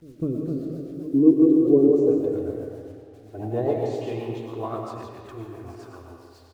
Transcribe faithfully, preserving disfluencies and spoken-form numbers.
looked once at her, and they exchanged glances between themselves.